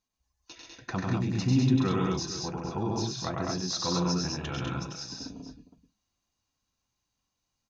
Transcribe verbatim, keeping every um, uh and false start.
The company continued to grow with support of poets, writers, scholars, and journalists.